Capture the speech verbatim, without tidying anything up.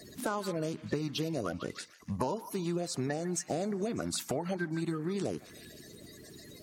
two thousand eight Beijing Olympics, both the U S men's and women's four hundred meter relay